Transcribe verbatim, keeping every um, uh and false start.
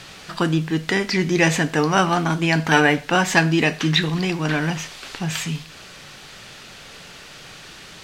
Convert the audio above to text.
Mercredi peut-être, jeudi la Saint-Thomas, vendredi on ne travaille pas, samedi la petite journée, voilà, là c'est passé.